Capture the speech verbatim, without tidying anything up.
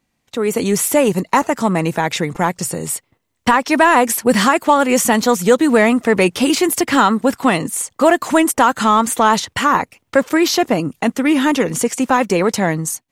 Factories that use safe and ethical manufacturing practices. Pack your bags with high-quality essentials you'll be wearing for vacations to come with Quince. Go to quince.com slash pack for free shipping and three sixty-five day returns.